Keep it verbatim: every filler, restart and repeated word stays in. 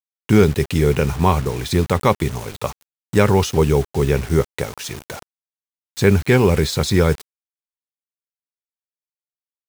työntekijöiden mahdollisilta kapinoilta ja rosvojoukkojen hyökkäyksiltä. Sen kellarissa sijait